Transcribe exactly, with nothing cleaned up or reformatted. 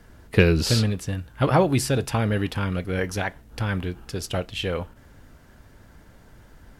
Cause ten minutes in. How, how about we set a time every time, like the exact time to, to start the show?